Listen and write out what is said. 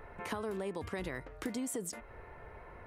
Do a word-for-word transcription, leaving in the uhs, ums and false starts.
Color label printer produces